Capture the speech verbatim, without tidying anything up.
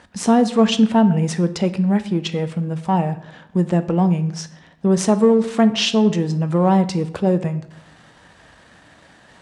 Besides Russian families who had taken refuge here from the fire with their belongings, there were several French soldiers in a variety of clothing.